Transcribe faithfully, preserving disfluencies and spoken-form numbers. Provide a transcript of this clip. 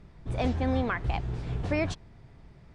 in Finley Market. For your